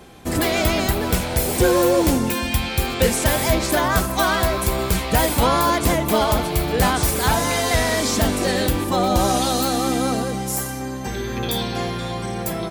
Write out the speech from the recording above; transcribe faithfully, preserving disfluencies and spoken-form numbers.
Queen, du bist ein echter Freund, dein Wort hält Wort, lasst alle Schatten fort.